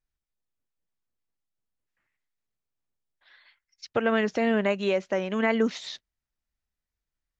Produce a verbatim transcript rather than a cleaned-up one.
Por lo menos tener una guía, está bien, una luz.